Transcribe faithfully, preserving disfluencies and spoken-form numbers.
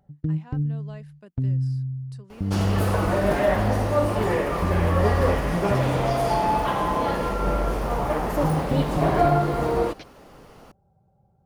I have no life but this, to leave it.